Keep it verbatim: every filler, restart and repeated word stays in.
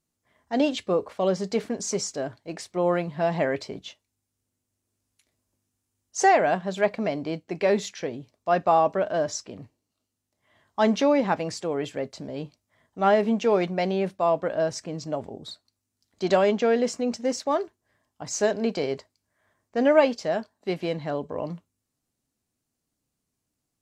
and each book follows a different sister exploring her heritage. Sarah has recommended The Ghost Tree by Barbara Erskine. I enjoy having stories read to me, and I have enjoyed many of Barbara Erskine's novels. Did I enjoy listening to this one? I certainly did. The narrator, Vivian Helbron,